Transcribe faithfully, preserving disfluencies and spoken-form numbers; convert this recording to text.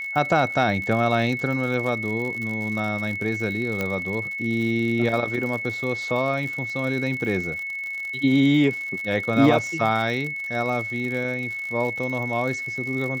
Ah, tá, tá. Então ela entra no elevador, no- na, na empresa ali, o elevador, e ela vira uma pessoa só em função ali da empresa. Isso. E aí quando E ela a, sai, ela vira em volta ao normal e esqueceu tudo que aconteceu.